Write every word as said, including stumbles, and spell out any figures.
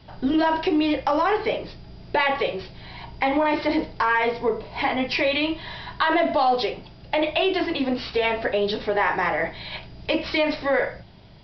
Love can mean a lot of things, bad things. And when I said his eyes were penetrating, I meant bulging. And A doesn't even stand for angel for that matter. It stands for